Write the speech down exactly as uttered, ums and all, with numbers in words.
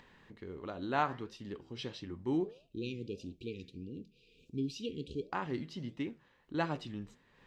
Donc euh, voilà, l'art doit-il rechercher le beau, l'art doit-il plaire à tout le monde, mais aussi entre art et utilité, l'art a-t-il une